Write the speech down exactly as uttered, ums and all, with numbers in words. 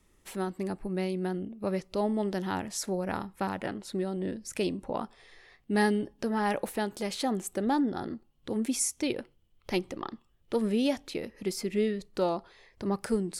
förväntningar på mig, men vad vet de om den här svåra världen som jag nu ska in på? Men de här offentliga tjänstemännen, de visste ju, tänkte man. De vet ju hur det ser ut och de har kunskap